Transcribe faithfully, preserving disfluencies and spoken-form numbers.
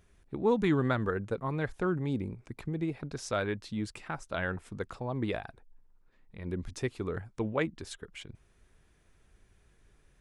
It will be remembered that on their third meeting, the committee had decided to use cast iron for the Columbiad, and in particular, the white description.